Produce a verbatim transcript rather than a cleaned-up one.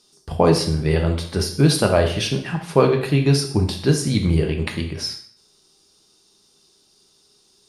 Preußen während des Österreichischen Erbfolgekrieges und des Siebenjährigen Krieges.